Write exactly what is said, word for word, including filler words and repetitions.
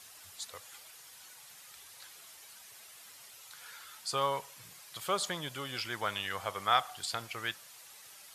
stuff. So the first thing you do usually when you have a map, you center it,